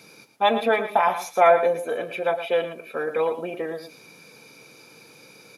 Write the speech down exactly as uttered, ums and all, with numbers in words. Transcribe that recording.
Mentoring Fast Start is the introduction for adult leaders.